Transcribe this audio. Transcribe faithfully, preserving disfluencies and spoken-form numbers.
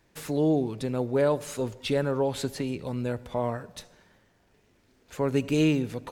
flowed in a wealth of generosity on their part, for they gave according